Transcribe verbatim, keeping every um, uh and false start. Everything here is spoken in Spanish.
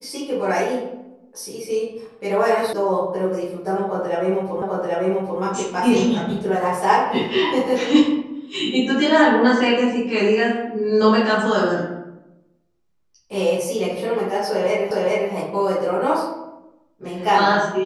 Sí, que por ahí, sí, sí, pero bueno, eso todos creo que disfrutamos cuando la vemos, por, cuando la vemos, por más que pase un Sí. capítulo al azar. ¿Y tú tienes alguna serie así que digas, no me canso de ver? Eh, sí, la que yo no me canso de ver, de ver es la de Juego de Tronos, me Ah, encanta. sí.